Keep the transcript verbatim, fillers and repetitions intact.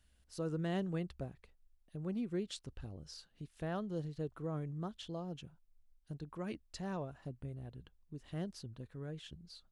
So the man went back, and when he reached the palace, he found that it had grown much larger, and a great tower had been added, with handsome decorations.